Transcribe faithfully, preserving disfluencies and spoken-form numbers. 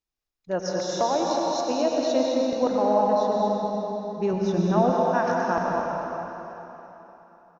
Dat se seis steatesittingen oerhâlde soene, wylde se no acht hawwe.